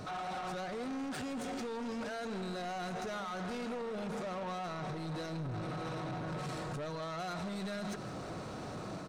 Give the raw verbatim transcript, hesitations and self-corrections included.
فإن خفتم ألا تعدلوا فواحدة فواحدة